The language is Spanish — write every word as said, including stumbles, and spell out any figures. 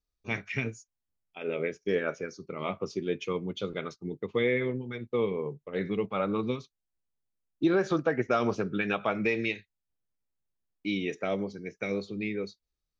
vacas a la vez que hacía su trabajo, sí le echó muchas ganas, como que fue un momento por ahí duro para los dos. Y resulta que estábamos en plena pandemia y estábamos en Estados Unidos.